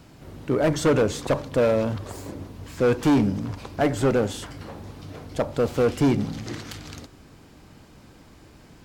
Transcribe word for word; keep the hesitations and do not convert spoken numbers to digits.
to Exodus chapter thirteen. Exodus chapter thirteen.